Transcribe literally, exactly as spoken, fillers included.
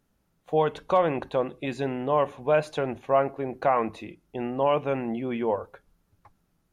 Fort Covington is in northwestern Franklin County, in northern New York.